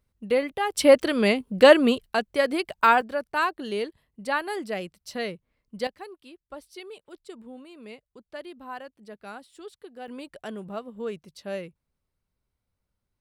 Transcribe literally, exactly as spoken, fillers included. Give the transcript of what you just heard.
Delta क्षेत्रमे गर्मी अत्यधिक आर्द्रताक लेल जानल जाइत छै, जखन कि पश्चिमी उच्चभूमिमे उत्तरी भारत जकाँ शुष्क गर्मीक अनुभव होइत छै।